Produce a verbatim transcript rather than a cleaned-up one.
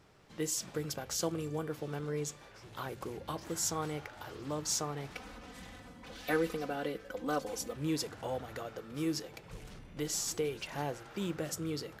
This brings back so many wonderful memories. I grew up with Sonic. I love Sonic. Everything about it, the levels, the music. Oh my god, the music. This stage has the best music.